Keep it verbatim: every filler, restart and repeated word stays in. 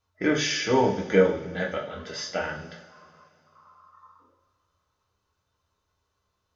He was sure the girl would never understand.